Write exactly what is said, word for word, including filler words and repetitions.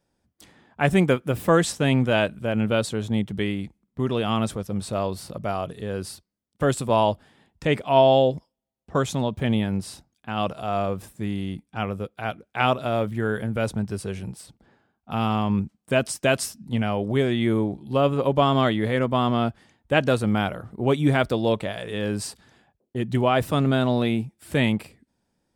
I think the the first thing that, that investors need to be brutally honest with themselves about is, first of all, take all personal opinions out of the out of the out, out of your investment decisions. Um, that's that's you know whether you love Obama or you hate Obama, that doesn't matter. What you have to look at is, it, do I fundamentally think